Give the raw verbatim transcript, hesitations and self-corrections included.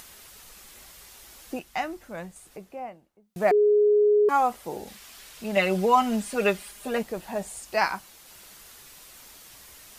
The Empress, again, is very powerful. You know, one sort of flick of her staff